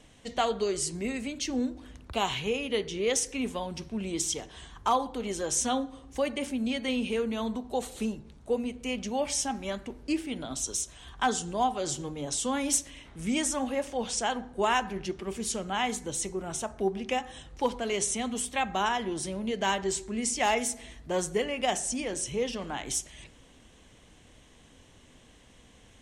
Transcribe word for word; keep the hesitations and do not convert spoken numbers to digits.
Edital dois mil e vinte e um, carreira de escrivão de polícia. A autorização foi definida em reunião do COFIN, Comitê de Orçamento e Finanças. As novas nomeações visam reforçar o quadro de profissionais da segurança pública, fortalecendo os trabalhos em unidades policiais das delegacias regionais.